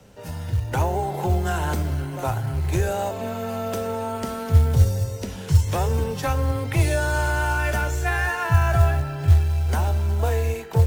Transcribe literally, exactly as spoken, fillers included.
Đau khổ ngàn vạn kiếp, vầng trăng kia đã sẽ đôi làm mây.